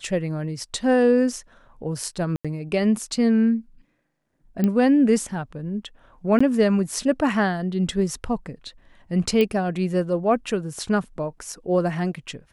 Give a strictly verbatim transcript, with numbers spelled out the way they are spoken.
treading on his toes or stumbling against him. And when this happened, one of them would slip a hand into his pocket and take out either the watch or the snuff box or the handkerchief.